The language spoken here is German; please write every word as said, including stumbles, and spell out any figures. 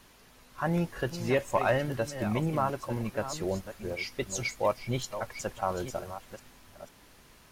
Hanni kritisiert vor allem, dass die minimale Kommunikation für Spitzensport nicht akzeptabel sei.